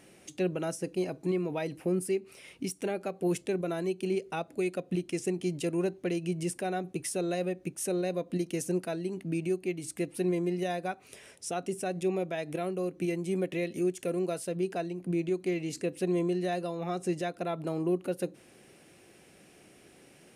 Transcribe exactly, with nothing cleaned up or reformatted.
Poster बना सकें अपने मोबाइल फ़ोन से। इस तरह का पोस्टर बनाने के लिए आपको एक एप्लीकेशन की ज़रूरत पड़ेगी जिसका नाम पिक्सल लैब है। पिक्सल लैब एप्लीकेशन का लिंक वीडियो के डिस्क्रिप्शन में मिल जाएगा। साथ ही साथ जो मैं बैकग्राउंड और पीएनजी मटेरियल यूज करूँगा सभी का लिंक वीडियो के डिस्क्रिप्शन में मिल जाएगा, वहाँ से जाकर आप डाउनलोड कर सकते